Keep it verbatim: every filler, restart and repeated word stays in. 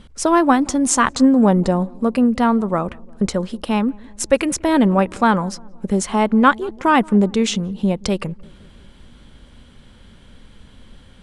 So I went and sat in the window, looking down the road, until he came, spick and span in white flannels, with his head not yet dried from the douching he had taken.